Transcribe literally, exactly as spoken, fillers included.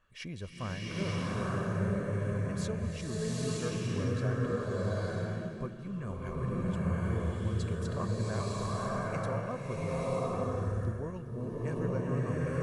She's a fine girl, and so would you if you knew her as well as I do. But you know how it is when a girl once gets talked about. It's all up with her. The world won't ever let her alone.